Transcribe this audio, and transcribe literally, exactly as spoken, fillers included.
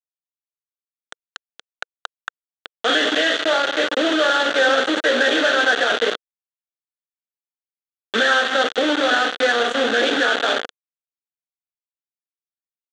हम इस देश को आपके खून और आपके आंसू से नहीं बनाना चाहते। मैं आपका खून और आपके आंसू नहीं चाहता।